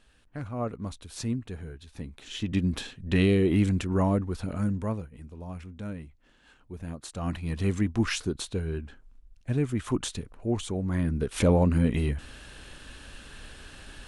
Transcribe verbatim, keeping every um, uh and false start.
How hard it must have seemed to her to think she didn't dare even to ride with her own brother in the light of day, without starting at every bush that stirred, at every footstep, horse or man, that fell on her ear.